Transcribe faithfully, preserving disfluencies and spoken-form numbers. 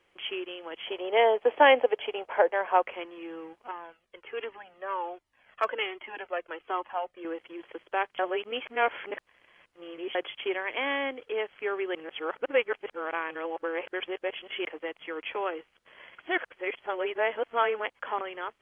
cheating, what cheating is, the signs of a cheating partner, how can you um, intuitively know, how can an intuitive like myself help you if you suspect a needy cheater, and if you're really in this the bigger figure on or lower because it's your choice. So you might calling us